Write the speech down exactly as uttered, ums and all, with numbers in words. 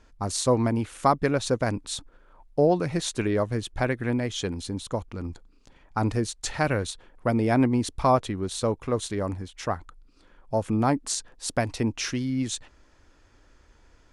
as so many fabulous events, all the history of his peregrinations in Scotland, and his terrors when the enemy's party was so closely on his track, of nights spent in trees,